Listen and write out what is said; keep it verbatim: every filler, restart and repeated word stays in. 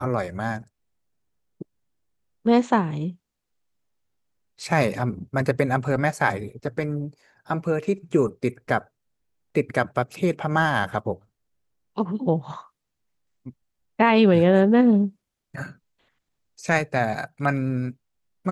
อร่อยมากแม่สายใช่อำมันจะเป็นอำเภอแม่สายจะเป็นอำเภอที่อยู่ติดกับติดกับประเทศพม่าครับผมโอ้โหไกลเหมือนกันนะน่ะใช่แต่มัน